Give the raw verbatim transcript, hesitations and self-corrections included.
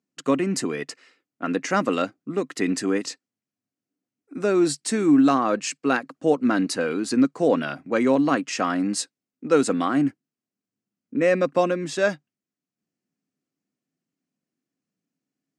got into it, and the traveller looked into it. "Those two large black portmanteaus in the corner where your light shines, those are mine." "Name upon 'em, sir?"